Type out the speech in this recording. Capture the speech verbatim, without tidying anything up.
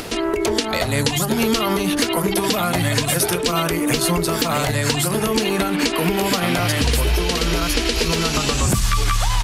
A ella le gusta mi mami con tu body. Este party es un safari. Todos miran cómo bailas, por tu andas, no, no, no, no.